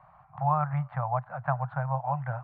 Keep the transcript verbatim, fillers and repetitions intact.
poor, rich, or what, whatsoever, all the